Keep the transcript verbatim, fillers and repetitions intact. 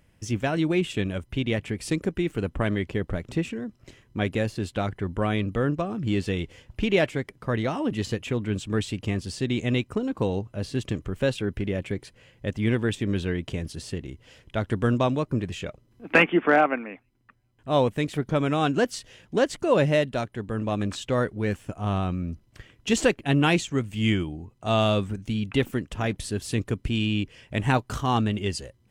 is evaluation of pediatric syncope for the primary care practitioner. My guest is Doctor Brian Birnbaum. He is a pediatric cardiologist at Children's Mercy Kansas City and a clinical assistant professor of pediatrics at the University of Missouri Kansas City. Doctor Birnbaum, welcome to the show. Thank you for having me. Oh, thanks for coming on. Let's let's go ahead, Doctor Birnbaum, and start with um, just a, a nice review of the different types of syncope and how common is it?